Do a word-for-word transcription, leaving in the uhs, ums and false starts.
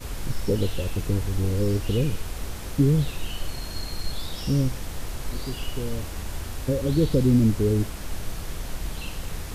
That looks like the things we're doing earlier today. Yeah. Yeah. I just, uh, I, I guess I didn't embrace